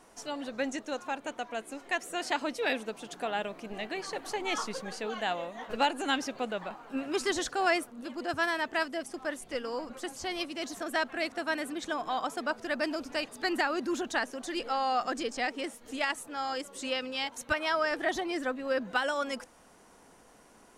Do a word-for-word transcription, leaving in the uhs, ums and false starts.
Myślą, że będzie tu otwarta ta placówka. Zosia chodziła już do przedszkola rok innego i się przenieśliśmy, się udało. Bardzo nam się podoba. Myślę, że szkoła jest wybudowana naprawdę w super stylu. Przestrzenie widać, że są zaprojektowane z myślą o osobach, które będą tutaj spędzały dużo czasu, czyli o, o dzieciach. Jest jasno, jest przyjemnie. Wspaniałe wrażenie zrobiły balony.